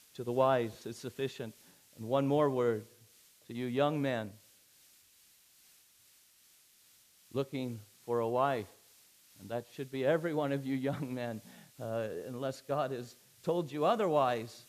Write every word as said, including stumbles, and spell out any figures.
To the wise is sufficient. And one more word to you young men looking for a wife. And that should be every one of you young men, uh, unless God has told you otherwise.